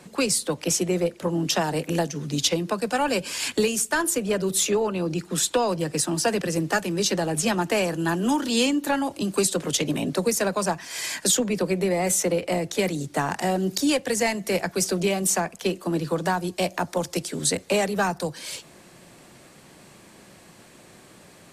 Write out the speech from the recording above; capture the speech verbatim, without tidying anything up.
questo che si deve pronunciare la giudice. In poche parole, le istanze di adozione o di custodia che sono state presentate invece dalla zia materna non rientrano in questo procedimento. Questa è la cosa subito che deve essere eh, chiarita. Eh, chi è presente a questa udienza che, come ricordavi, è a porte chiuse? È arrivato